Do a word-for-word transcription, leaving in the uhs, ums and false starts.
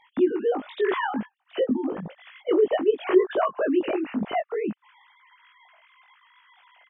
You lost her house, said Moreland. It was at ten o'clock when we came from Tetbury.